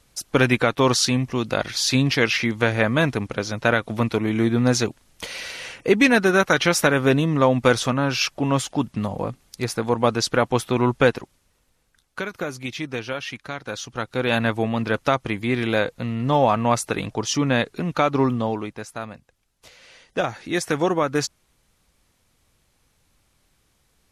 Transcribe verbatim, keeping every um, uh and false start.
predicator simplu, dar sincer și vehement în prezentarea cuvântului lui Dumnezeu. Ei bine, de data aceasta revenim la un personaj cunoscut nouă. Este vorba despre apostolul Petru. Cred că ați ghicit deja și cartea asupra căreia ne vom îndrepta privirile în noua noastră incursiune în cadrul Noului Testament. Da, este vorba despre